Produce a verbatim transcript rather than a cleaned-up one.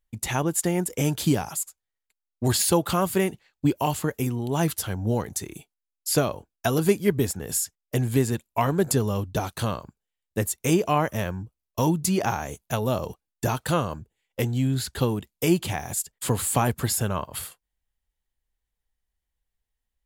tablet stands, and kiosks. We're so confident we offer a lifetime warranty. So elevate your business and visit armadillo dot com. That's A R M O D I L O dot com and use code ACAST for five percent off.